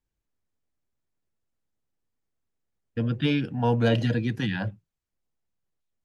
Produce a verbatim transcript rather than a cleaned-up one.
Yang penting mau belajar gitu ya.